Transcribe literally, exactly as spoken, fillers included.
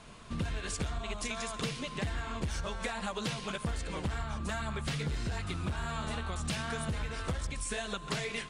Better the scum, nigga, T just put me down. Oh God, how I love when it first come around. Now I'm flicking it black and mild, head across town, cause nigga, the first get celebrated.